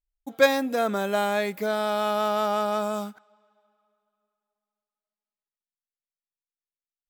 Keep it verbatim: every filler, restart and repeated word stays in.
Upenda malaika.